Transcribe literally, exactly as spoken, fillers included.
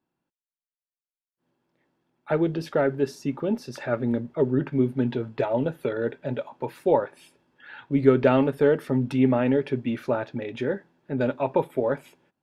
I would describe this sequence as having a, a root movement of down a third and up a fourth. We go down a third from D minor to B flat major, and then up a fourth